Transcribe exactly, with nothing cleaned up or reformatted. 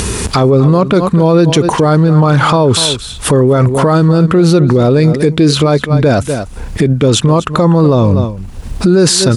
I will not acknowledge a crime in my house, for when crime enters a dwelling, it is like death. It does not come alone. Listen,